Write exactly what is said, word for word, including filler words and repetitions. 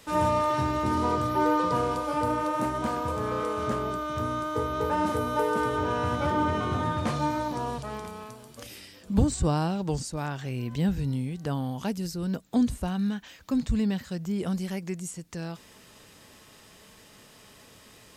Bonsoir, bonsoir et bienvenue dans Radio Zone Ondes Femmes, comme tous les mercredis en direct de dix-sept heures.